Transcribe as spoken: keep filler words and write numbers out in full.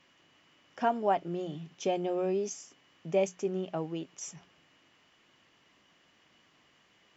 Come what may, January's destiny awaits.